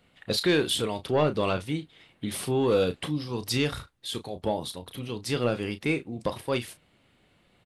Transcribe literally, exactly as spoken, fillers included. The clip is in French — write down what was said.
Est-ce que, selon toi, dans la vie, il faut euh, toujours dire ce qu'on pense, donc toujours dire la vérité, ou parfois il faut...